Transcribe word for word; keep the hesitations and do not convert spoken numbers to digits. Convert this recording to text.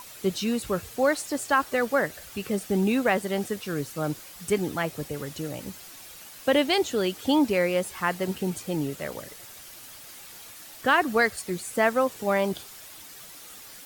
The Jews were forced to stop their work because the new residents of Jerusalem didn't like what they were doing. But eventually, King Darius had them continue their work. God works through several foreign